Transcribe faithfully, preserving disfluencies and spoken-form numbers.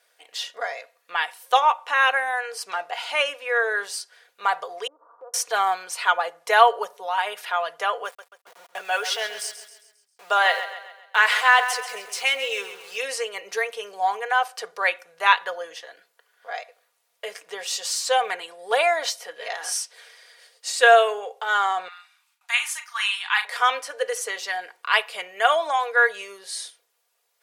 change. Right. My thought patterns, my behaviors, my belief systems, how I dealt with life, how I dealt with emotions. But I had to continue using and drinking long enough to break that delusion. Right. It, there's just so many layers to this. Yeah. So, um, basically, I come to the decision I can no longer use